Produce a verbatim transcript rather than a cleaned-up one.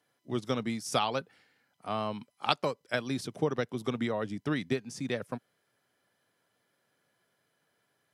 was going to be solid. Um, I thought at least a quarterback was going to be R G three. Didn't see that from